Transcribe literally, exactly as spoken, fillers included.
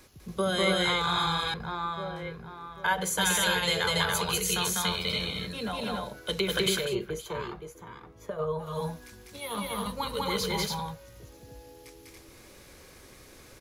But um, um, I decided that I want to get something, you know, a different shade this time. This time. So yeah, we went with this one.